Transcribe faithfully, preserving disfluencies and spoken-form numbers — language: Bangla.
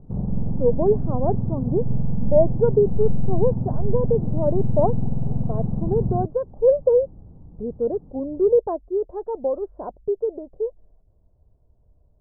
প্রবল হাওয়ার সঙ্গে বজ্র বিদ্যুৎ সহ সাংঘাতিক ঝড়ের পর বাথরুমের দরজা খুলতেই ভেতরে কুণ্ডুলি পাকিয়ে থাকা বড় সাপটিকে দেখে